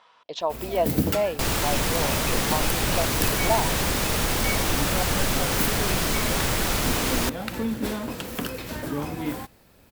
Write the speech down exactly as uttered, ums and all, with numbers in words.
It shall be as you say, my lord, upon the steps of the glass. 그냥 포인트랑 여기